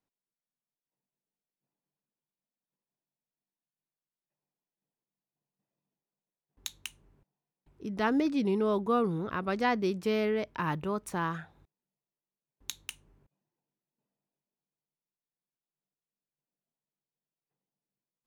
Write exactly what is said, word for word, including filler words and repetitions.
Ìdá méjì nínú ọgọ́rùn-ún àbájáde jẹ́ àádọ́ta.